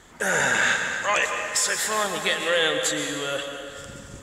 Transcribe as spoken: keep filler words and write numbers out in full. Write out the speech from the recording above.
Right, so finally getting around to uh,